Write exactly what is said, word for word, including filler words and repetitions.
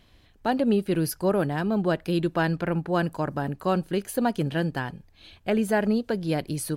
Pandemi virus corona membuat kehidupan perempuan korban konflik semakin rentan. Elizarni, pegiat isu